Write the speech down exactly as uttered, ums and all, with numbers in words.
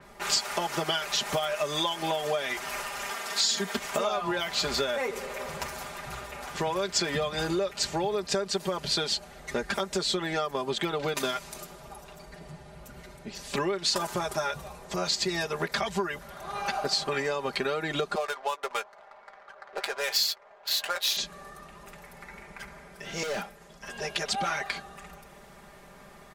Of the match by a long, long way. Superb reactions there from Eun Tae-yong, and it looked, for all intents and purposes, that Kanta Tsuneyama was going to win that. He threw himself at that first tier, the recovery. Tsuneyama can only look on in wonderment. Look at this, stretched here, and then gets back.